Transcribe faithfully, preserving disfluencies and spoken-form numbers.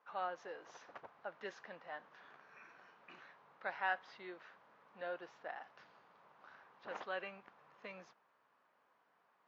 causes of discontent. Perhaps you've noticed that. Just letting things